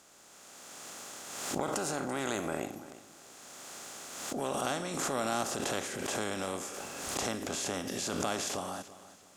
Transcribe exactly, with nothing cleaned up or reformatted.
What does that really mean? Well, aiming for an after-tax return of ten percent is a baseline.